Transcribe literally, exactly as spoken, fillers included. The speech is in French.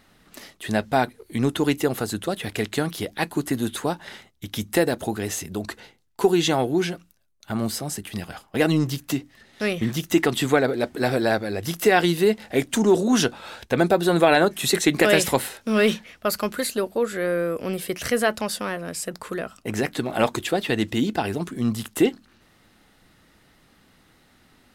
Tu n'as pas une autorité en face de toi, tu as quelqu'un qui est à côté de toi et qui t'aide à progresser. Donc, corriger en rouge, à mon sens, c'est une erreur. Regarde une dictée. Oui. Une dictée, quand tu vois la, la, la, la, la dictée arriver, avec tout le rouge, tu n'as même pas besoin de voir la note, tu sais que c'est une catastrophe. Oui, oui. Parce qu'en plus, le rouge, euh, on y fait très attention à cette couleur. Exactement. Alors que tu vois, tu as des pays, par exemple, une dictée,